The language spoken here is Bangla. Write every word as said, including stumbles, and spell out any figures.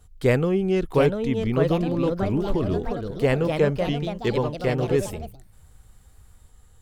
ক্যানোয়িংয়ের কয়েকটি বিনোদনমূলক রূপ হল ক্যানো ক্যাম্পিং এবং ক্যানো রেসিং।